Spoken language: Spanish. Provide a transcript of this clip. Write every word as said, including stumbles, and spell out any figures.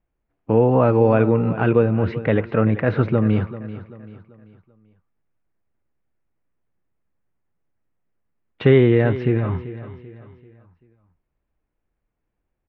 O hago algún, algo de música electrónica, eso es lo mío. Sí, han sido.